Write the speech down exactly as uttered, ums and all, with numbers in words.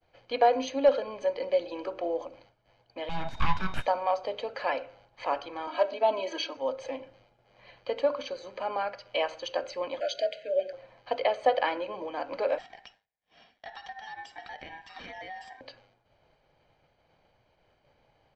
Die beiden Schülerinnen sind in Berlin geboren. Meriams Eltern stammen aus der Türkei. Fatima hat libanesische Wurzeln. Der türkische Supermarkt, erste Station ihrer Stadtführung, hat erst seit einigen Monaten geöffnet.